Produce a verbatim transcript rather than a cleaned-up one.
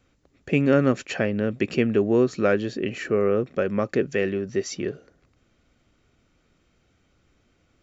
Ping An of China became the world's largest insurer by market value this year